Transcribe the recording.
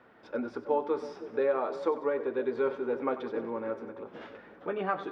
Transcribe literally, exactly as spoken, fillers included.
And the supporters, they are so great that they deserve it as much as everyone else in the club. When you have